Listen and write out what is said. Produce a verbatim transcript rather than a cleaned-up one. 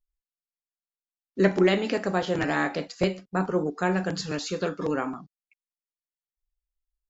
La polèmica que va generar aquest fet va provocar la cancel·lació del programa.